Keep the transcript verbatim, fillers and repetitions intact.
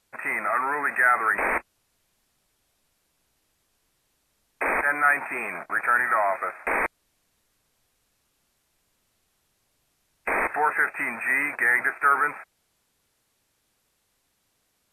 Unruly gathering. ten nineteen, returning to office. four fifteen G, gang disturbance.